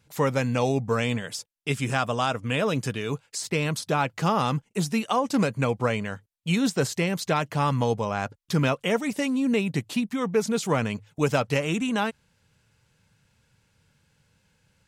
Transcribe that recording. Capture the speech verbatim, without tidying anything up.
for the no-brainers. If you have a lot of mailing to do, Stamps dot com is the ultimate no-brainer. Use the Stamps dot com mobile app to mail everything you need to keep your business running with up to eighty-nine...